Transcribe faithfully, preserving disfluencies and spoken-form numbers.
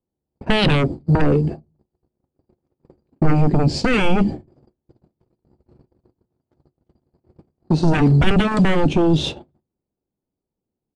panel blade, where you can see this is a bending branches